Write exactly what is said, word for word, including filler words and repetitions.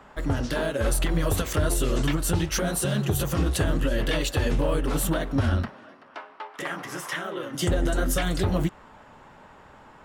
Wackman, Deadass, geh mir aus der Fresse. Du willst in die Trance and use dafür ne Template. Echt ey, boy, du bist Wackman. Damn, dieses Talent. Jeder deiner Zeilen klingt mal wie